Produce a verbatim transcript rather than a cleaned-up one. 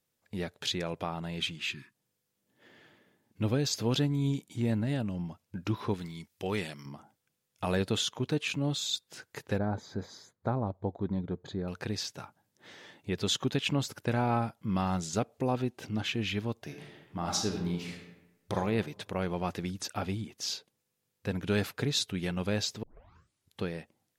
jak přijal Pána Ježíše. Nové stvoření je nejenom duchovní pojem, ale je to skutečnost, která se stala, pokud někdo přijal Krista. Je to skutečnost, která má zaplavit naše životy, má se v nich projevit, projevovat víc a víc. Ten, kdo je v Kristu, je nové stvoření. To je